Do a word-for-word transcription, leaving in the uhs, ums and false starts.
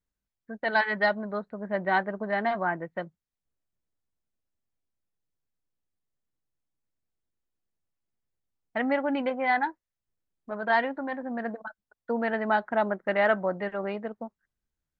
तो चला जा, जा अपने दोस्तों के साथ, जहाँ तेरे को जाना है वहां जा चल। अरे मेरे को नहीं लेके जाना, मैं बता रही हूँ, तू मेरे से मेरा दिमाग तू मेरा दिमाग खराब मत कर यार, अब बहुत देर हो गई है तेरे को।